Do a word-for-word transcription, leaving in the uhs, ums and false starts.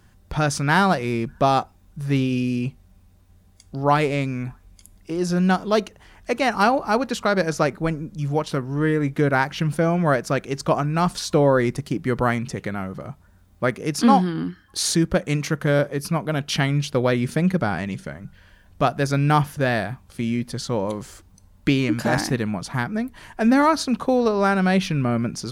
personality, but the writing is enough. Like, again, I, I would describe it as like when you've watched a really good action film where it's like it's got enough story to keep your brain ticking over. Like, it's not mm-hmm. super intricate. It's not going to change the way you think about anything. But there's enough there for you to sort of be invested okay. in what's happening. And there are some cool little animation moments as